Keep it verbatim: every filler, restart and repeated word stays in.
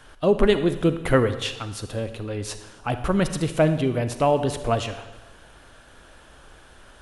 "Open it with good courage," answered Hercules. "I promise to defend you against all displeasure."